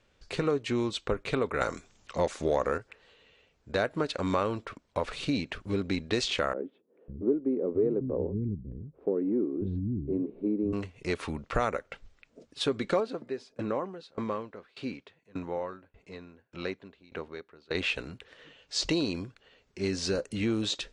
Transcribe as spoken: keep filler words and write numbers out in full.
kilojoules per kilogram of water, that much amount of heat will be discharged, will be available for use in heating a food product. So because of this enormous amount of heat involved in latent heat of vaporization, steam is uh, used